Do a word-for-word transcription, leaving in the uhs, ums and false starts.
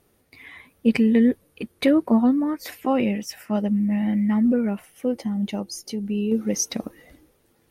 It took almost four years for the number of full-time jobs to be restored.